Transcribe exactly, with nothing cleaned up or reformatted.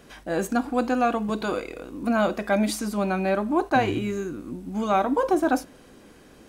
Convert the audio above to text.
Знаходила роботу, вона така міжсезонна в неї робота, і була робота зараз.